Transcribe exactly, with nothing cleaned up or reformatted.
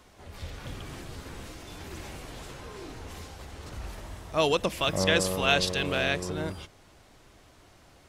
Oh, what the fuck? This guy's flashed in by accident.